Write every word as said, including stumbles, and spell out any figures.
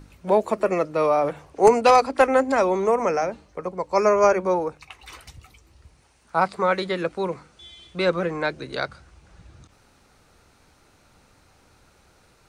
બહુ ખતરનાક દવા આવે. ઓમ દવા ખતરનાક ના આવે, ઓમ નોર્મલ આવે, પણ ટૂંકમાં કલર વાળી બહુ હોય. હાથમાં અડી જાય એટલે પૂરું, બે ભરીને નાખી દેજે આખ.